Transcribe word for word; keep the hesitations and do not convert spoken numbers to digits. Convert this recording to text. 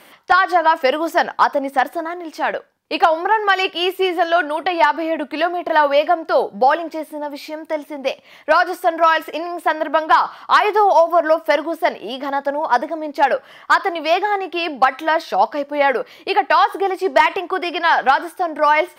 తాజాగా ఫెర్గుసన్ అతని సరసన నిలిచాడు. ఇక ఉమ్రాన్ మలిక్ ఈ సీజన్ లో నూట యాభై ఏడు కిలోమీటర్ల వేగంతో బౌలింగ్ చేసిన విషయం తెలిసిందే. రాజస్థాన్ రాయల్స్ ఇన్నింగ్స్ సందర్భంగా ఐదో ఓవర్ లో ఫెర్గుసన్ ఈ ఘనతను అధిగమించాడు. అతని వేగానికి బట్లర్ షాక్ అయిపోయాడు. ఇక టాస్ గెలిచి బ్యాటింగ్ కు దిగిన రాజస్థాన్ రాయల్స్